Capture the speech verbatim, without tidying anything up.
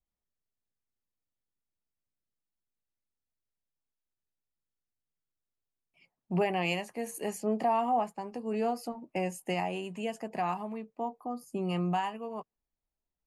Bueno, y es que es, es un trabajo bastante curioso. Este, hay días que trabajo muy poco, sin embargo.